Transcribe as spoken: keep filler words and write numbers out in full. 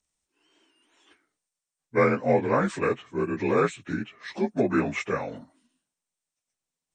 By in âldereienflat wurde de lêste tiid scootmobilen stellen.